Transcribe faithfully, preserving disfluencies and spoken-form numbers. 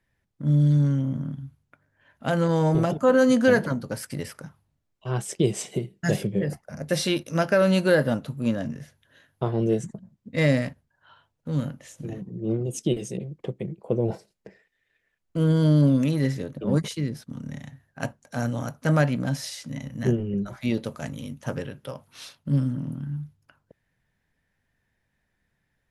うーん。あの、マカロニグはい。ラタンとか好きですか？あ、好きですね。あ、好だいぶ。きですか？私、マカロニグラタン得意なんです。あ、本当ですか。ええ、そうなんですね。もうみんな好きですね。特に子供。うーん、いいですよね。美味しいですもんね。あ、あの、温まりますしね。な、うん。冬とかに食べると。うん。